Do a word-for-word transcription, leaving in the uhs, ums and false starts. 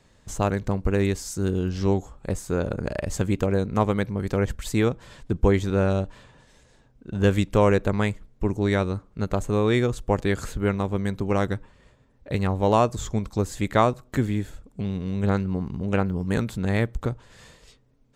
Passar então para esse jogo, essa, essa vitória, novamente uma vitória expressiva, depois da, da vitória também por goleada na Taça da Liga. O Sporting a receber novamente o Braga em Alvalade, o segundo classificado, que vive um, um, grande, um grande momento na época.